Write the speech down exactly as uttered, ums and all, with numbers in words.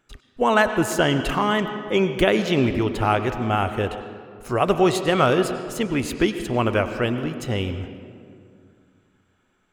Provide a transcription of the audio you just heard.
while at the same time engaging with your target market. For other voice demos, simply speak to one of our friendly team.